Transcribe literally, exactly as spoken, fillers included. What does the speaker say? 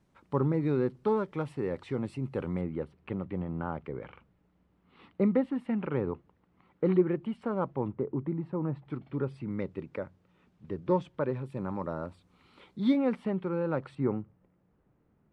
por medio de toda clase de acciones intermedias que no tienen nada que ver. En vez de ese enredo, el libretista Da Ponte utiliza una estructura simétrica de dos parejas enamoradas y en el centro de la acción